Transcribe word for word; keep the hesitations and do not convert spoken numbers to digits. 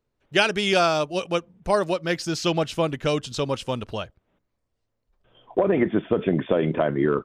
Got to be uh, what, what part of what makes this so much fun to coach and so much fun to play. Well, I think it's just such an exciting time of year.